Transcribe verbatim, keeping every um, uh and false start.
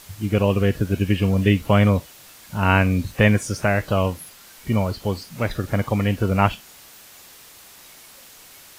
you get all the way to the Division One League final, and then it's the start of, you know, I suppose Wexford kind of coming into the national.